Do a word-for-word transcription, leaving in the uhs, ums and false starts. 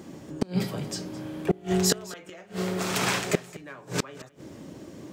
Mm-hmm. So my dear, kasi now, why